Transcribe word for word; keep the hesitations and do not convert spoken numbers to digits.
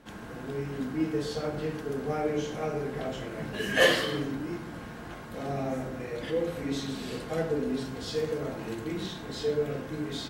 will be the subject of various other cultural activities. Uh, the goldfish is the protagonist in several movies and several T V series.